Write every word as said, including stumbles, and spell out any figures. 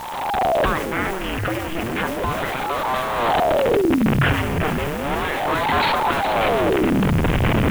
ก่อนหน้านี้ก็ยังเห็นทางมองใครแบบ